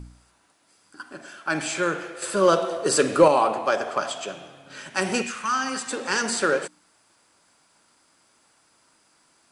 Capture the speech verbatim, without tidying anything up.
I'm sure Philip is agog by the question, and he tries to answer it.